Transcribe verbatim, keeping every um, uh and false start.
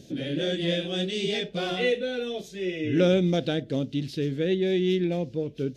Mais le lièvre n'y est pas. Et balancez. Le matin quand il s'éveille, il emporte